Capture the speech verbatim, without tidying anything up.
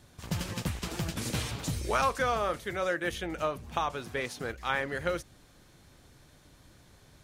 Welcome to another edition of Papa's Basement. I am your host,